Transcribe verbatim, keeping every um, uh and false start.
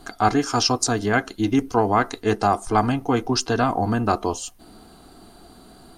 Harri-jasotzaileak idi probak eta flamenkoa ikustera omen datoz.